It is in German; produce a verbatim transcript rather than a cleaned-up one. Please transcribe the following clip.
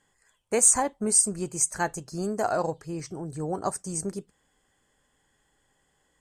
Deshalb müssen wir die Strategien der Europäischen Union auf diesem Gebiet